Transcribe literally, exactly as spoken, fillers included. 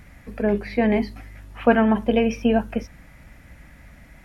Sus producciones fueron más televisivas que